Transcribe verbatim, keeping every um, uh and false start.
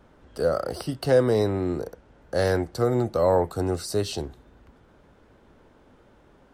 Uh, he came in and turned our conversation.